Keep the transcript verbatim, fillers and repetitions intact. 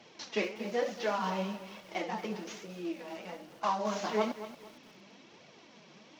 straight, just dry and nothing to see, right? And hours straight.